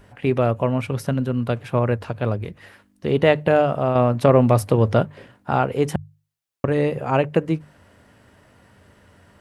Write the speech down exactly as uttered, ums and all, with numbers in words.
চাকরি বা কর্মসংস্থানের জন্য তাকে শহরে থাকা লাগে। তো এটা একটা আহ, চরম বাস্তবতা। আর এছাড়া শহরে আরেকটা দিক